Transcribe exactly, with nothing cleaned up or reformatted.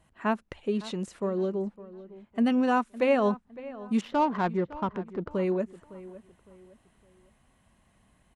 Have patience for a little, and then without fail, you shall have your puppets to play with.